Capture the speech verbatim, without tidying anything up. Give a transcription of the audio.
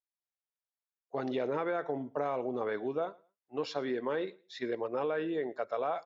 Quan hi anava a comprar alguna beguda, no sabia mai si demanar-la-hi en català